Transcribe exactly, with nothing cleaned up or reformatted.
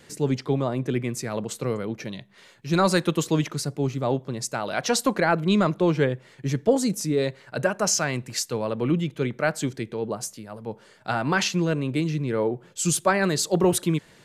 slovíčko umelá inteligencia alebo strojové učenie. Že naozaj toto slovíčko sa používa úplne stále. A častokrát vnímam to, že, že pozície data scientistov alebo ľudí, ktorí pracujú v tejto oblasti, alebo machine learning inžinierov sú spájané s obrovskými